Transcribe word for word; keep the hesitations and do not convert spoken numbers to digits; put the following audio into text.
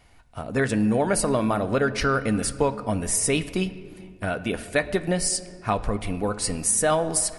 Uh, there's an enormous amount of literature in this book on the safety, uh, the effectiveness, how protein works in cells,